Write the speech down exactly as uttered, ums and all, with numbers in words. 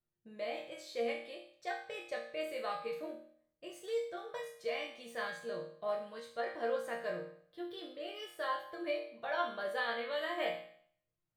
मैं इस शहर के चप्पे-चप्पे से वाकिफ हूँ, इसलिए तुम बस चैन की सांस लो और मुझ पर भरोसा करो, क्योंकि मेरे साथ तुम्हें बड़ा मजा आने वाला है।